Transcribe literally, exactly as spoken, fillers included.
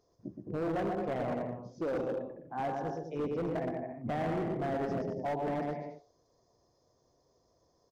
Nolan Cannon served as his agent and Danny Maris organized